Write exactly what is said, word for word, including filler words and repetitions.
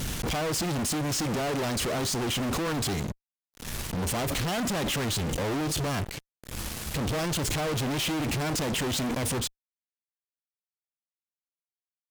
Policies and C D C guidelines for isolation and quarantine. Number five, contact tracing. Oh, it's back. Compliance with college-initiated contact tracing efforts